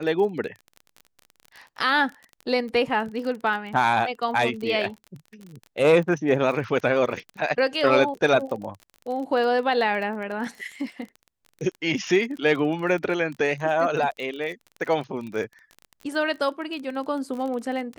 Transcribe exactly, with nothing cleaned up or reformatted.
legumbre. Ah, lentejas, discúlpame. Ah, me confundí ahí. Sí. Esa sí es la respuesta correcta. Creo que pero un, te la tomó. Un juego de palabras, ¿verdad? Y sí, legumbre entre lentejas, la L te confunde. Y sobre todo porque yo no consumo mucha lente